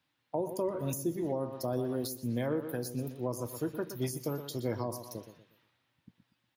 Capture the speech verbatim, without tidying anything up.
Author and Civil War diarist Mary Chesnut was a frequent visitor to the hospital.